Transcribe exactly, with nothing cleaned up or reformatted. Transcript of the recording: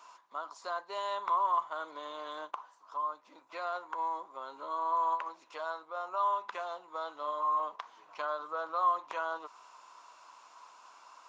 مقصد ما همه خاک کربلا کربلا کربلا کربلا کربلا